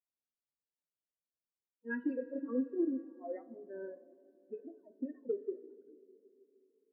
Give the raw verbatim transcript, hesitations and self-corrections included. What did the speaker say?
它是一个非常重要，然后呢，绝大绝大的